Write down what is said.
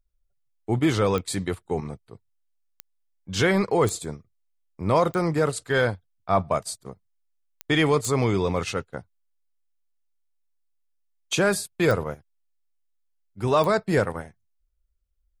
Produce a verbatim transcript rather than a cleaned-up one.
Убежала к себе в комнату. Джейн Остин. Нортенгерское аббатство. Перевод Самуила Маршака. Часть первая. Глава первая.